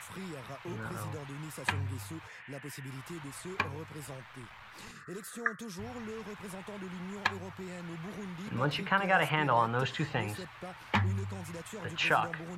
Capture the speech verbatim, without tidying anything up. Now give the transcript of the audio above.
offrir au président Denis Sassou Nguesso la possibilité de se représenter. Élection toujours, le représentant de l'Union européenne au Burundi. Once you kind of got a handle on those two things, the chuck